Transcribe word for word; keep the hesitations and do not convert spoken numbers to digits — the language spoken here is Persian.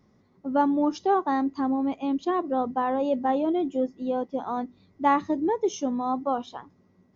و مشتاقم تمام امشب را برای بیان جزئیات آن در خدمت شما باشم.